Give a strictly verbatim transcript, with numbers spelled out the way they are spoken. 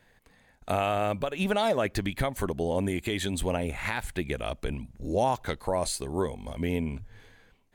Uh, but even I like to be comfortable on the occasions when I have to get up and walk across the room. I mean,